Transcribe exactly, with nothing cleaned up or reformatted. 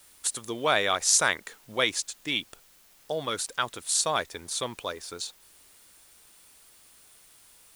Most of the way I sank waist deep, almost out of sight in some places.